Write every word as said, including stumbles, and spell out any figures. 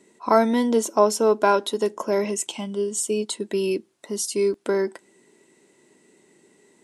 Harmond is also about to declare his candidacy to be Pittsburgh